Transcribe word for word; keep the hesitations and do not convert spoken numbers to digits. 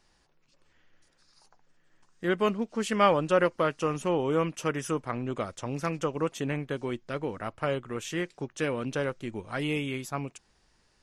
일본 후쿠시마 원자력발전소 오염처리수 방류가 정상적으로 진행되고 있다고 라파엘 그로시 국제원자력기구 아이에이이에이 사무처